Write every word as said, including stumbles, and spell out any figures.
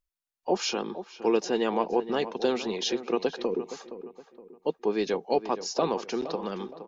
Owszem, polecenia ma od najpotężniejszych protektorów — odpowiedział opat stanowczym tonem.